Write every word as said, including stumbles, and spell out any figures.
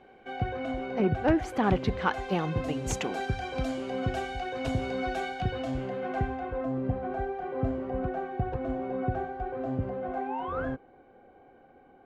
They both started to cut down the beanstalk.